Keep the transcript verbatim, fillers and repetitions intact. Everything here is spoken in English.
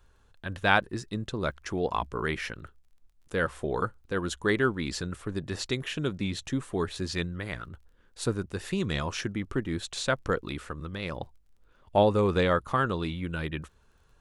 and that is intellectual operation. Therefore, there was greater reason for the distinction of these two forces in man, so that the female should be produced separately from the male, although they are carnally united.